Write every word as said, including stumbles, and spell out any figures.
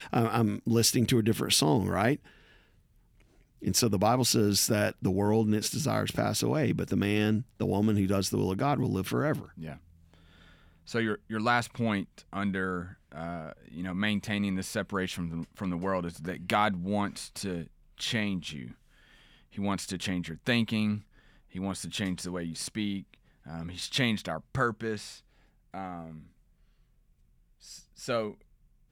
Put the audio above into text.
I'm listening to a different song, right? And so the Bible says that the world and its desires pass away, but the man, the woman who does the will of God will live forever. Yeah. So your your last point under uh, you know maintaining the separation from from the world is that God wants to change you. He wants to change your thinking. He wants to change the way you speak. Um, he's changed our purpose. Um, so